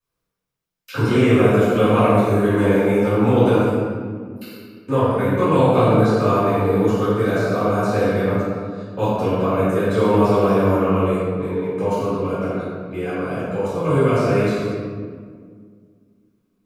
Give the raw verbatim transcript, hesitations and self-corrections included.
Kiilahdus kyllä varmasti hyvin mielenkiintoinen. Muuten, no Rico loukkaantumisen takia, niin uskon, että pitäisi saada vähän selkeämmät otteluparit. Ja Joe Masalan johdolla, niin, niin, niin Boston tulee tänne viemään. Ja Boston on hyvässä iskussa.